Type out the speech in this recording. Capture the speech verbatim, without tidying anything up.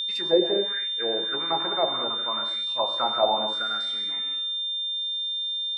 چیزایی که ببین من خیلی قبول دارم خواستن توانستن از تو اینا